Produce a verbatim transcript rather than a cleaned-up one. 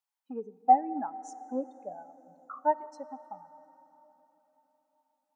She is a very nice, good girl and a credit to her father.